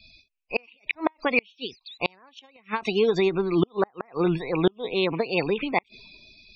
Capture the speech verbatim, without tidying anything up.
Come back with your sheep, and I'll show you how to use a leafy vest.